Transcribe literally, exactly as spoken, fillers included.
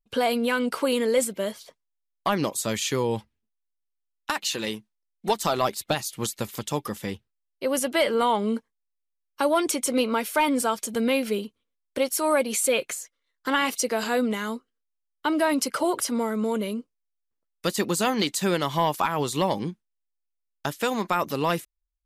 playing young Queen Elizabeth? I'm not so sure. Actually, what I liked best was the photography. It was a bit long. I wanted to meet my friends after the movie, but it's already six, and I have to go home now. I'm going to Cork tomorrow morning. But it was only two and a half hours long. A film about the life